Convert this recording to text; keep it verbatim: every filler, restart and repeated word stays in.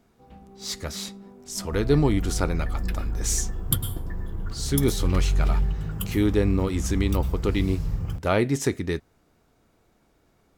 しかしそれでも許されなかったんです。すぐその日から宮殿の泉のほとりに大理石で